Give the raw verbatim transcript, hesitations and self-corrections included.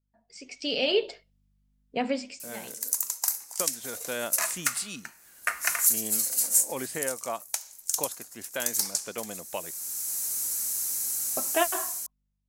अड़सठ ja för sextionio. Toimitusjohtaja C G niin oli se, joka kosketti sitä ensimmäistä dominopalikkaa.